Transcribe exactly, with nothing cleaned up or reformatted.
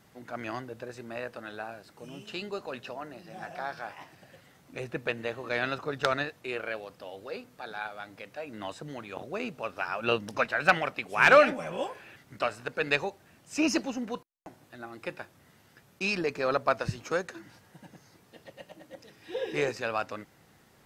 Un camión de tres y media toneladas, con un chingo de colchones en la caja. Este pendejo cayó en los colchones y rebotó, güey, para la banqueta y no se murió, güey. Pues los colchones se amortiguaron. ¿Sí, huevo? Entonces este pendejo sí se puso un puto en la banqueta y le quedó la pata así chueca. Y decía el vato,